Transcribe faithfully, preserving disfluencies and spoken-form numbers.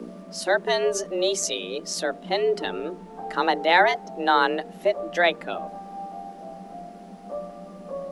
Serpens nisi serpentum commanderit non fit Draco.